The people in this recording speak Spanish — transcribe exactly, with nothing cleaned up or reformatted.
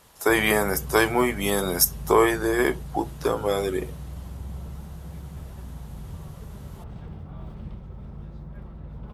Estoy bien, estoy muy bien, estoy de puta madre.